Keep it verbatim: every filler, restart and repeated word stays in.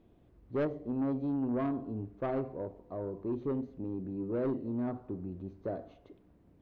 Just imagine one in five of our patients may be well enough to be discharged.